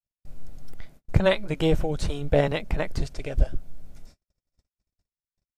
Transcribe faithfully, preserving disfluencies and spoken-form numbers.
Connect the Gear fourteen bayonet connectors together.